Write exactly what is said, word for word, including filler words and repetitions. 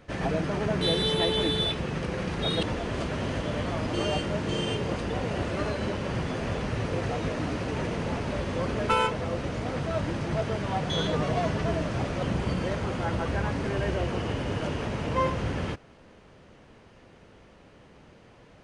అదంతా కూడా జరుగుతుంది అయిపోయింది. మధ్యాహ్నానికి రిలీజ్ అవుతుంది.